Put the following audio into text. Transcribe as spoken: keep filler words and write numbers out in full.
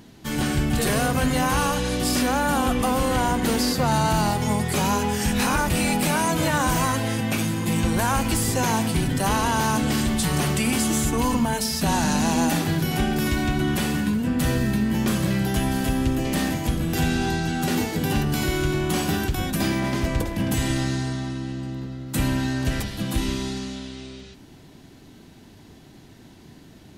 Depannya seolah bersuah muka, hakikatnya inilah kisah kita, cinta disusur masa.